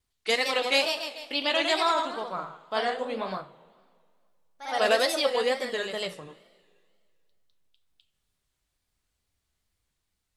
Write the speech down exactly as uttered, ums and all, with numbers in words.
¿Quieres que primero he llamado a tu papá para hablar con mi mamá? Para ver si yo podía atender el teléfono.